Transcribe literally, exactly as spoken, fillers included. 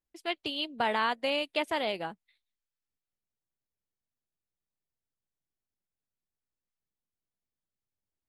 इसमें टीम बढ़ा दे, कैसा रहेगा?